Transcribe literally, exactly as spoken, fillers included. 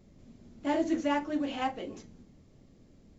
That is exactly what happened.